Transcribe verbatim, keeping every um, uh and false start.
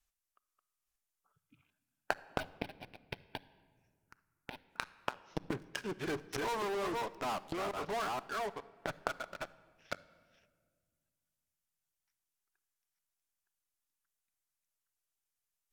Stop, stop, stop.